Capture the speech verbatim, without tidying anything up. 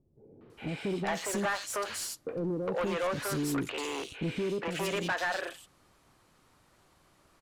hacer gastos onerosos porque prefiere pagar